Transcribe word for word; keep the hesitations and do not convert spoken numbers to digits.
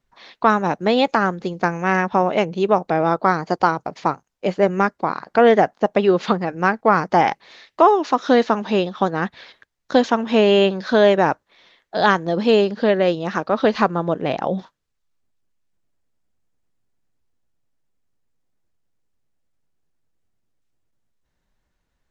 กวางแบบไม่ได้ตามจริงจังมากเพราะอย่างที่บอกไปว่ากวางจะตามแบบฝั่ง เอส เอ็ม มมากกว่าก็เลยแบบจะไปอยู่ฝั่งนั้นมากกว่าแต่ก็ฟังเคยฟังเพลงเขานะเคยฟังเพลงเคยแบบเอออ่านเนื้อเพลงเคยอะไรอย่างเงี้ยค่ะก็เคยทำมาหมดแล้ว